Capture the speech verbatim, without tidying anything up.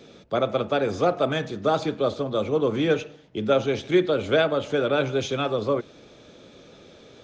para tratar exatamente da situação das rodovias e das restritas verbas federais destinadas ao